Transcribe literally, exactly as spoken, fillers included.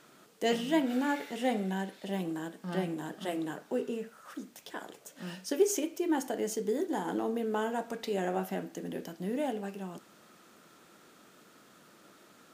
Det regnar, regnar, regnar, mm. regnar, regnar och är skitkallt. Mm. Så vi sitter ju mestadels i bilen och min man rapporterar var femtio minut att nu är det elva grader.